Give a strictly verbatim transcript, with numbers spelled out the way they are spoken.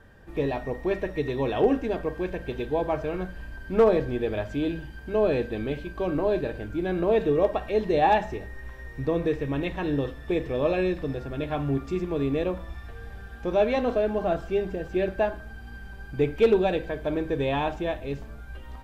que la propuesta que llegó, la última propuesta que llegó a Barcelona, no es ni de Brasil, no es de México, no es de Argentina, no es de Europa, es de Asia, donde se manejan los petrodólares, donde se maneja muchísimo dinero. Todavía no sabemos a ciencia cierta de qué lugar exactamente de Asia es